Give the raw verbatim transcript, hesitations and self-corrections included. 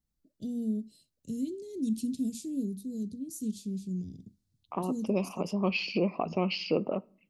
哦，哎，那你平常是有做东西吃是吗？啊，做东对，好西。像是，好像是的。